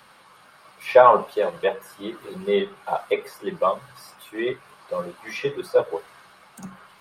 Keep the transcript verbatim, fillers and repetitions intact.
Charles-Pierre Berthier est né à Aix-les-Bains, situé dans le duché de Savoie.